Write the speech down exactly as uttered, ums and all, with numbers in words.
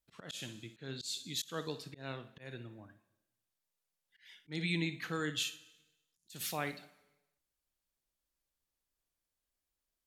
depression because you struggle to get out of bed in the morning. Maybe you need courage to fight